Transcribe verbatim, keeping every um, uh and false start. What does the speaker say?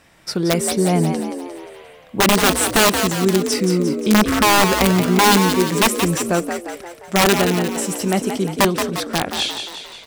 So less land. When that stock is really to improve and grow the existing stock rather than systematically build from scratch.